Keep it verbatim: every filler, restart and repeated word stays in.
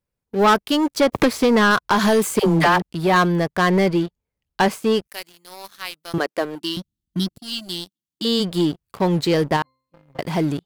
ꯋꯥꯀꯤꯡ ꯆꯠꯄꯁꯤꯅ ꯑꯍꯜꯁꯤꯡꯗ ꯌꯥꯝꯅ ꯀꯥꯟꯅꯔꯤ, ꯑꯁꯤ ꯀꯔꯤꯅꯣ ꯍꯥꯏꯕ ꯃꯇꯝꯗꯤ ꯃꯈꯣꯏꯅ ꯏꯒꯤ ꯈꯣꯡꯖꯦꯜꯗ ꯍꯦꯟꯒꯠꯍꯜꯂꯤ꯫